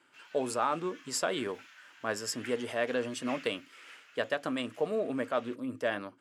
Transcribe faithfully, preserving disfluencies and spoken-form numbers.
ousado e saiu. Mas, assim, via de regra, a gente não tem. E até também, como o mercado interno